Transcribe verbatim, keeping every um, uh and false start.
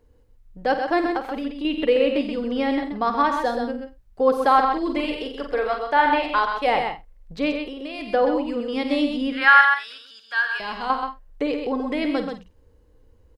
दक्खन अफ्रीकी trade union महासंघ COSATU दे इक प्रवक्ता ने आखेआ ऐ जे इ'नें द'ऊं यूनियनें गी रिहा नेईं कीता गेआ हा ते उं'दे